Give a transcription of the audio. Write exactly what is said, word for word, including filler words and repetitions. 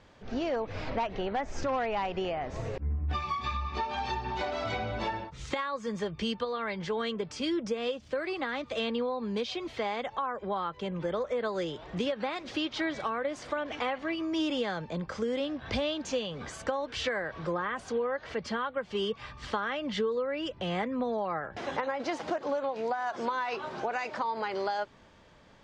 You that gave us story ideas. Thousands of people are enjoying the two-day thirty-ninth annual Mission Fed Art Walk in Little Italy. The event features artists from every medium, including painting, sculpture, glasswork, photography, fine jewelry, and more. And I just put little love, my, what I call my love